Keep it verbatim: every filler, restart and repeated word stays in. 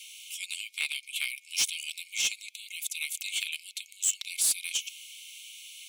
فأنا بينك بجعل المجتمع المشيني رفت رفت كلمة موصول إكسرش